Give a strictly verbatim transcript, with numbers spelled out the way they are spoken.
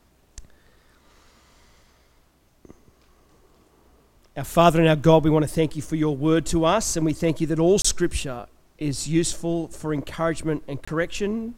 Our Father and our God, we want to thank you for your word to us, and we thank you that all Scripture is useful for encouragement and correction,